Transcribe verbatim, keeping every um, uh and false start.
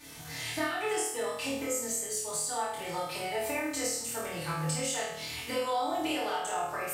Now, under this bill, K businesses will still have to be located a fair distance from any competition. They will only be allowed to operate